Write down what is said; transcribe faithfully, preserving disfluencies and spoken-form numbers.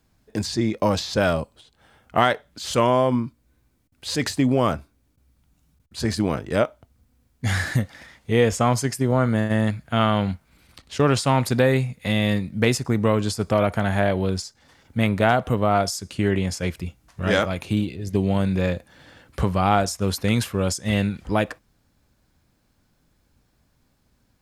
and see ourselves. All right, Psalm sixty-one. sixty-one, yep. Yeah, Psalm sixty-one, man. Um, shorter Psalm today. And basically, bro, just the thought I kind of had was, man, God provides security and safety, right? Yep. Like he is the one that provides those things for us. And like